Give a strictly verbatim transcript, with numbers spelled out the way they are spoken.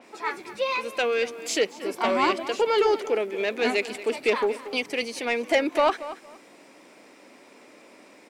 Zostało już trzy, zostało Aha. jeszcze. Pomalutku robimy, bez jakichś pośpiechów. Niektóre dzieci mają tempo.